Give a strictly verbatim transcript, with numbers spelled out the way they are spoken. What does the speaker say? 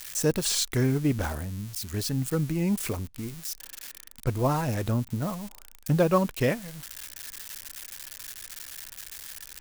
set of scurvy barons, risen from being flunkies, but why I don't know, and I don't care.